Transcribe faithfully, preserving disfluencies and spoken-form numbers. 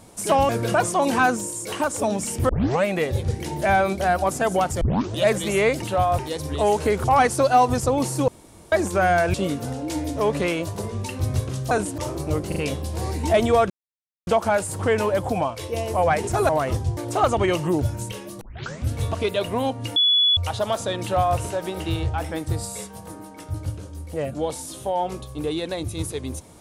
So that song has has some spirit behind it. Um, um, what's that? What's it? Yes, X D A? Drop. Yes, please. Okay. All right. So Elvis also is the she. Okay. Okay. And you are Dorcas Kreno Ekuma. Yes. All right. Tell us. All right. Tell us about your group. Okay, the group Ashama Central Seventh Day Adventist yeah. was formed in the year nineteen seventy.